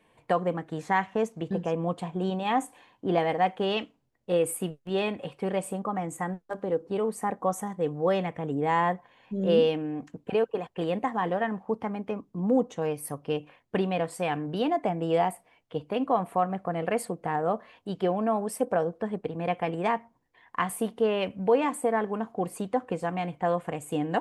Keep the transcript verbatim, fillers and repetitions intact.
TikTok de maquillajes, viste que hay muchas líneas y la verdad que eh, si bien estoy recién comenzando, pero quiero usar cosas de buena calidad, Mm, em, creo que las clientas valoran justamente mucho eso, que primero sean bien atendidas, que estén conformes con el resultado y que uno use productos de primera calidad. Así que voy a hacer algunos cursitos que ya me han estado ofreciendo